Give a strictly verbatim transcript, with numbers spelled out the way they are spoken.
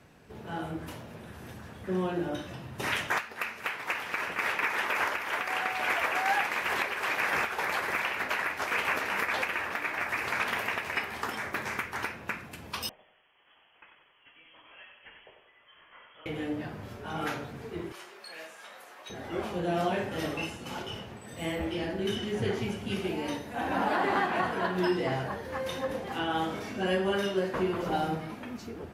Um, come on up. And um, with all our things, and yeah, Lisa just said she's keeping it. I knew that. Um, but I want to let you. Um,